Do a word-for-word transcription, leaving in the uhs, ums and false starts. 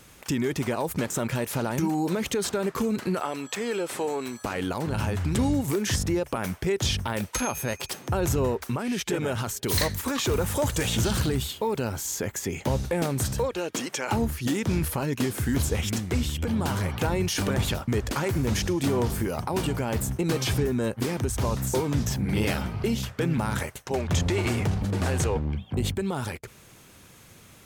die nötige Aufmerksamkeit verleihen. Du möchtest deine Kunden am Telefon bei Laune halten. Du wünschst dir beim Pitch ein Perfekt. Also, meine Stimme hast du. Ob frisch oder fruchtig, sachlich oder sexy, ob ernst oder Dieter. Auf jeden Fall gefühlsecht. Ich bin Marek, dein Sprecher. Mit eigenem Studio für Audioguides, Imagefilme, Werbespots und mehr. Ich bin Marek punkt de. Also, ich bin Marek.